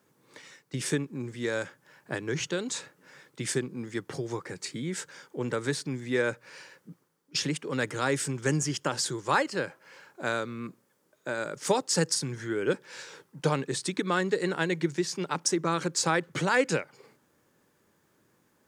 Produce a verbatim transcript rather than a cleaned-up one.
Die finden wir ernüchternd, die finden wir provokativ und da wissen wir schlicht und ergreifend, wenn sich das so weiter ähm, äh, fortsetzen würde, dann ist die Gemeinde in einer gewissen absehbaren Zeit pleite.